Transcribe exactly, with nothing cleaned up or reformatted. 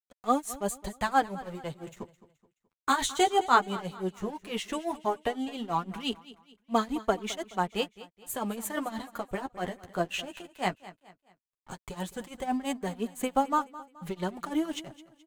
અસ્વસ્થતા અનુભવી રહ્યો છું. આશ્ચર્ય પામી રહ્યો છું કે શું હોટલની લોન્ડ્રી મારી પરિષદ માટે સમયસર મારા કપડાં પરત કરશે કે કેમ. અત્યાર સુધી તેમણે દરેક સેવામાં વિલંબ કર્યો છે.